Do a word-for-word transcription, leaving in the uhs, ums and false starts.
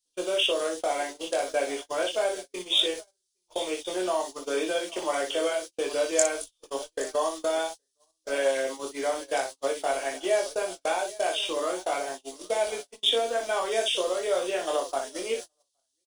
صدای شورای فرهنگی در دبیرخانه‌اش بررسی میشه. کمیسیون نامگذاری داره که مرکب از تعدادی از رفتگان و مدیران دستگاه فرهنگی هستند. بعد در شورای فرهنگی بررسی میشه و در نهایت شورای عالی انقلاب فرهنگی.